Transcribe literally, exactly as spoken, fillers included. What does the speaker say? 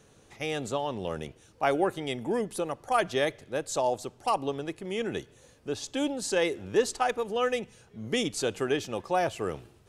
hands-on learning by working in groups on a project that solves a problem in the community. The students say this type of learning beats a traditional classroom.